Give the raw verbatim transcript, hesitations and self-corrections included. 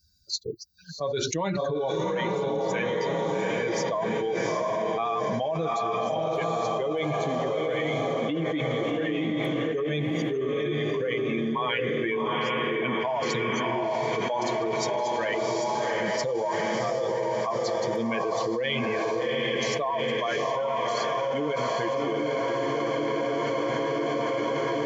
Now, this joint cooperation center in Istanbul uh, monitors objects going to Ukraine, leaving Ukraine, going through Ukrainian minefields, and passing through the Bosphorus Strait, and so on, uh, out to the Mediterranean. It starts by first U N officials